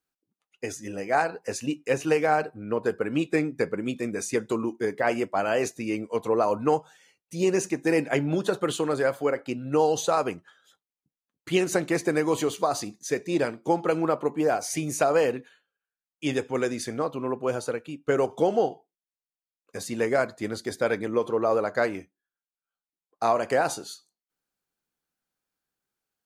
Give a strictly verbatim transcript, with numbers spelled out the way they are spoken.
es ilegal, es, es legal, no te permiten, te permiten de cierta eh, calle para este y en otro lado. No, tienes que tener, hay muchas personas allá afuera que no saben, piensan que este negocio es fácil, se tiran, compran una propiedad sin saber y después le dicen, no, tú no lo puedes hacer aquí. Pero ¿cómo? Es ilegal, tienes que estar en el otro lado de la calle. Ahora, ¿qué haces?